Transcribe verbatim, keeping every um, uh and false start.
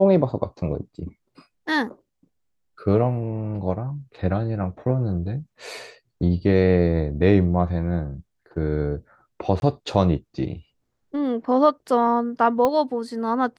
송이버섯 같은 거 있지. 응. 그런 거랑 계란이랑 풀었는데 이게 내 입맛에는 그 버섯전 있지. 응, 버섯전. 나 먹어보진 않았지.